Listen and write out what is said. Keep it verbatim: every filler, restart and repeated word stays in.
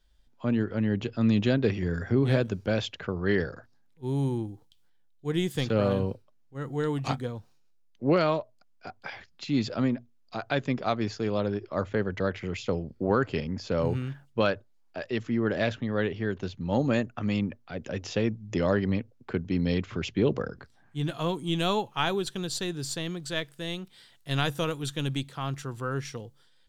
on your on your on the agenda here. Who yeah. had the best career? Ooh, what do you think, so, Brian? Where where would you I, go? Well, uh, geez, I mean, I, I think obviously a lot of the, our favorite directors are still working. So, mm-hmm. but if you were to ask me right here at this moment, I mean, I'd, I'd say the argument could be made for Spielberg. You know, oh, you know, I was going to say the same exact thing, and I thought it was going to be controversial